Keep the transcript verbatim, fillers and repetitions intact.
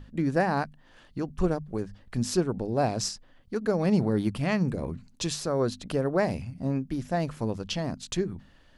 Do that, you'll put up with considerable less. You'll go anywhere you can go, just so as to get away, and be thankful of the chance, too.